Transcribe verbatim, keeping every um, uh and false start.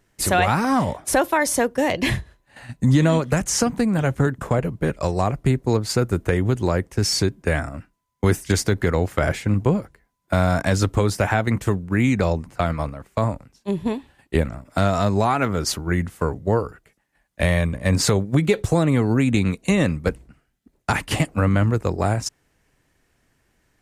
So wow. I, so far, so good. You know, that's something that I've heard quite a bit. A lot of people have said that they would like to sit down with just a good old-fashioned book, uh, as opposed to having to read all the time on their phones. Mm-hmm. You know, uh, a lot of us read for work, and and so we get plenty of reading in, but I can't remember the last